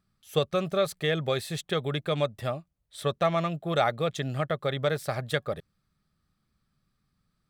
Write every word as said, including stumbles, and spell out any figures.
ସ୍ୱତନ୍ତ୍ର ସ୍କେଲ୍ ବୈଶିଷ୍ଟ୍ୟଗୁଡ଼ିକ ମଧ୍ୟ ଶ୍ରୋତାମାନଙ୍କୁ ରାଗ ଚିହ୍ନଟ କରିବାରେ ସାହାଯ୍ୟ କରେ ।